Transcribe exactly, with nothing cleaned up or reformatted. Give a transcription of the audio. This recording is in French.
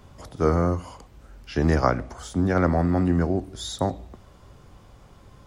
Rapporteur général pour soutenir l'amendement numéro cent